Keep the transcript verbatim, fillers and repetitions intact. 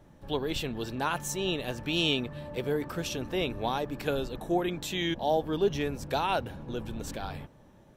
Exploration was not seen as being a very Christian thing. Why? Because according to all religions, God lived in the sky.